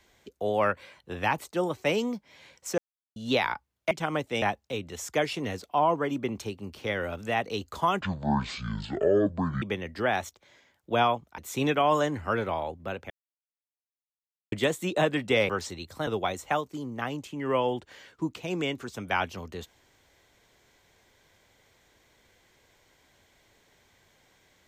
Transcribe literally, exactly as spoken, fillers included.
or that's still a thing. So yeah, every time I think that a discussion has already been taken care of, that a controversy has already been addressed, well, I'd seen it all and heard it all, but apparently. Just the other day, University claimed otherwise healthy nineteen-year-old who came in for some vaginal dis-